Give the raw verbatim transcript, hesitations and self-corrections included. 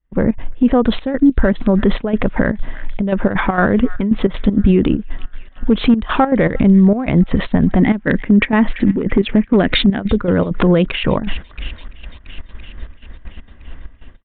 he felt a certain personal dislike of her, and of her hard, insistent beauty, which seemed harder and more insistent than ever, contrasted with his recollection of the girl of the lake shore.